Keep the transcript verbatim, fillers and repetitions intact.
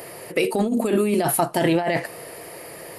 e comunque lui l'ha fatta arrivare a